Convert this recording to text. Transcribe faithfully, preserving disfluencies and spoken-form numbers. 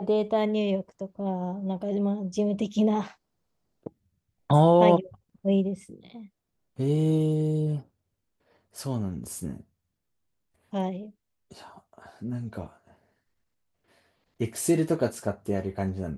データ入力とか、なんか、まあ、事務的な作ああ、業もいいですね。ええ、そうなんですね。はい。いや、なんか、エクセルとか使ってやる感じなん